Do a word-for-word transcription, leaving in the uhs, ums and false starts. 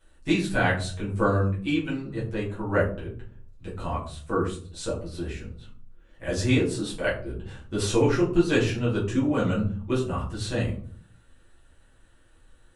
These facts confirmed even if they corrected Lecoq's first suppositions. As he had suspected, the social position of the two women was not the same.